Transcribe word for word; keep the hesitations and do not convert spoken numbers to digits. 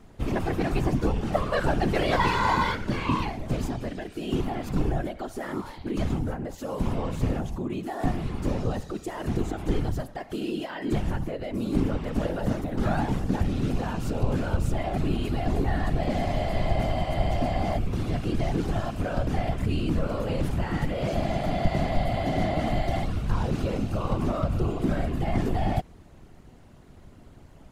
No prefiero que seas tú, mejor te ríe. Esa pervertida es como Neko-san. Brillas sus grandes ojos en la oscuridad. Puedo escuchar tus sonidos hasta aquí. Aléjate de mí, no te vuelvas a acercar. La vida solo se vive una vez. Y aquí dentro protegido estaré. Alguien como tú no entiende.